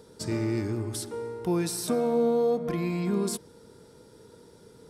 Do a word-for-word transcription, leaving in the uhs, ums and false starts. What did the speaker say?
seus, pois sobre os